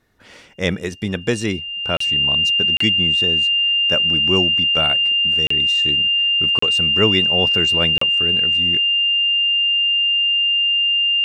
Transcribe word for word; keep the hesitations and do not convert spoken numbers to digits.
Um, it's been a busy past few months, but the good news is that we will be back very soon. We've got some brilliant authors lined up for interview.